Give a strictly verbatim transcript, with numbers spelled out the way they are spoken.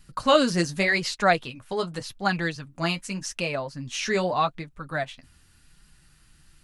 The close is very striking, full of the splendors of glancing scales and shrill octave progression.